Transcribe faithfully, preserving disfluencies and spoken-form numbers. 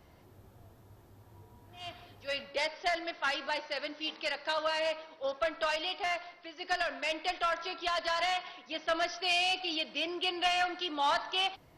जो एक death cell में फाइव बाई सेवन फीट के रखा हुआ है, ओपन टॉयलेट है, फिजिकल और मेंटल टॉर्चर किया जा रहा है। ये समझते हैं कि ये दिन गिन रहे हैं उनकी मौत के।